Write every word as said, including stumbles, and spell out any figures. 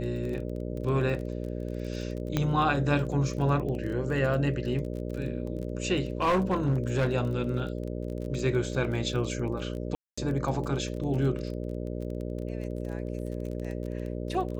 e, böyle ima eder konuşmalar oluyor veya ne bileyim e, şey Avrupa'nın güzel yanlarını bize göstermeye çalışıyorlar. Dolayısıyla bir kafa karışıklığı oluyordur. Evet ya, kesinlikle. Çok